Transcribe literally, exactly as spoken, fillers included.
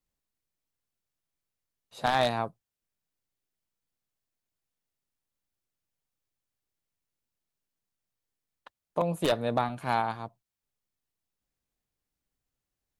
ใช่ครับต้องเสียบในบางคาครับ